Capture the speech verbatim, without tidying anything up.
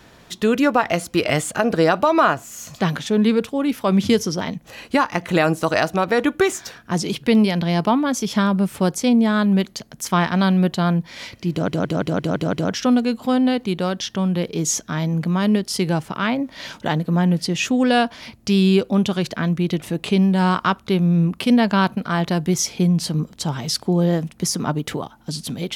Studio bei S B S, Andrea Bommers. Dankeschön, liebe Trudi, ich freue mich hier zu sein. Ja, erklär uns doch erstmal, wer du bist. Also ich bin die Andrea Bommers. Ich habe vor zehn Jahren mit zwei anderen Müttern die Deutschstunde gegründet. Die Deutschstunde ist ein gemeinnütziger Verein oder eine gemeinnützige Schule, die Unterricht anbietet für Kinder ab dem Kindergartenalter bis hin zum, zur Highschool, bis zum Abitur, also zum Age